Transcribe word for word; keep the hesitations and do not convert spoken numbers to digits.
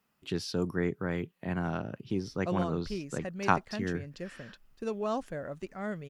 which is so great, right? And uh, he's like a one of long those peace like had made the top country tier. indifferent to the welfare of the army